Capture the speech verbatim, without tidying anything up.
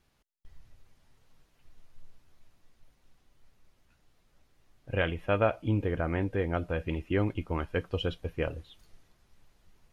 Realizada íntegramente en alta definición y con efectos especiales.